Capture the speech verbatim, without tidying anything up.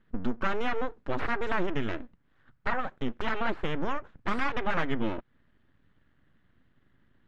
দোকানীয়ে মোক পচা বিলাহী দিলে আৰু এতিয়া মই সেইবোৰ পেলাই দিব লাগিব।